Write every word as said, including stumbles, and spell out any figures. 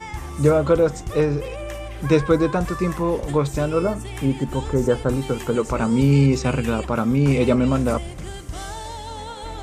Yo me acuerdo, es, después de tanto tiempo gosteándola, y tipo que ella se alisó el pelo para mí, se arreglaba para mí, ella me mandaba